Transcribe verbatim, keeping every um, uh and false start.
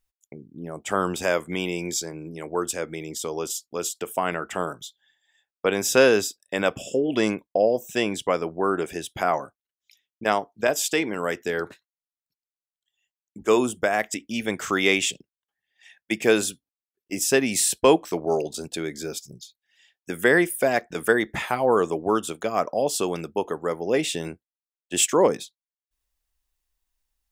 you know, terms have meanings and, you know, words have meanings. So let's, let's define our terms. But it says, and upholding all things by the word of his power. Now, that statement right there goes back to even creation, because he said he spoke the worlds into existence. The very fact, the very power of the words of God also in the book of Revelation destroys.